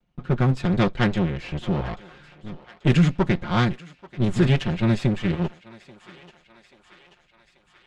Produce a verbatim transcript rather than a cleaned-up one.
课纲强调探究与实作啊，也就是不给答案，你自己产生了兴趣以后，